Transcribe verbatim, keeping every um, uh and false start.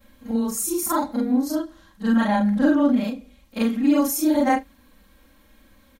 Au six cent onze de Madame Delaunay est lui aussi rédacteur.